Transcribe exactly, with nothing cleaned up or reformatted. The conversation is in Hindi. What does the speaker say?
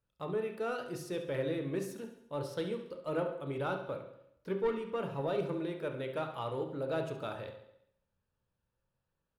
अमेरिका इससे पहले मिस्र और संयुक्त अरब अमीरात पर त्रिपोली पर हवाई हमले करने का आरोप लगा चुका है।